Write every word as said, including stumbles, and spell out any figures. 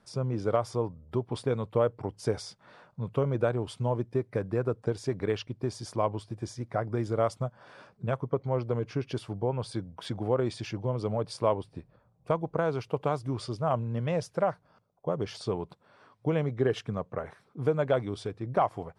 съм израсъл до последно. Той е процес. Но той ми даде основите, къде да търся грешките си, слабостите си, как да израсна. Някой път може да ме чуеш, че свободно си, си говоря и си шегувам за моите слабости. Това го правя, защото аз ги осъзнавам. Не ме е страх. Кой беше събота? Големи грешки направих. Веднага ги усетих. Гафове.